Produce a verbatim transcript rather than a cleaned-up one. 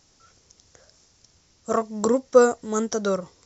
рок группа мандатор